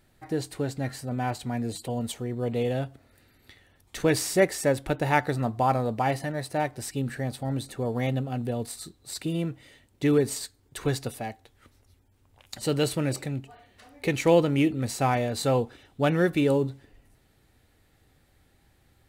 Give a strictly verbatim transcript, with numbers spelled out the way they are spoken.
This twist next to the mastermind is stolen Cerebro data. Twist six says put the hackers on the bottom of the bystander stack. The scheme transforms to a random unveiled scheme. Do its twist effect. So this one is con control the mutant messiah. So when revealed,